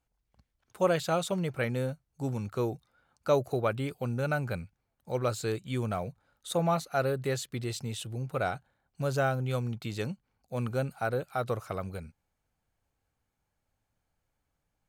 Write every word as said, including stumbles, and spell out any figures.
फरायसा समनिफ्रायनो गुबुनखौ गावखौबादि अननो नांगोन अब्लासो इयुनाव समाज आरो देश बिदेशनि सुबुंफोरा मोजां नियम नितिजों अनगोन आरो आदर खालामगोन।